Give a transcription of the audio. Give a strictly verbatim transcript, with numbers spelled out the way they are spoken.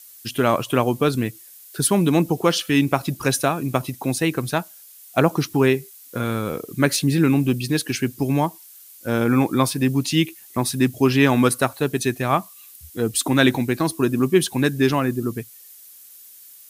je te la, je te la repose, mais très souvent on me demande pourquoi je fais une partie de presta, une partie de conseil comme ça, alors que je pourrais euh, maximiser le nombre de business que je fais pour moi, euh, le, lancer des boutiques, lancer des projets en mode startup, et cetera. Euh, puisqu'on a les compétences pour les développer, puisqu'on aide des gens à les développer.